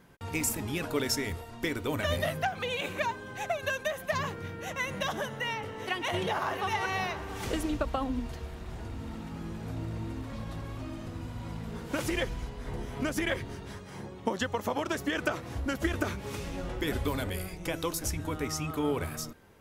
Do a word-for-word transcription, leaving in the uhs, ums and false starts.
Este miércoles en Perdóname. ¿Dónde está mi hija? ¿En dónde está? ¿En dónde? Tranquila, por favor. Es mi papá Umut. ¡Nasire! ¡Nasire! Oye, por favor, despierta. ¡Despierta! Perdóname. catorce cincuenta y cinco horas.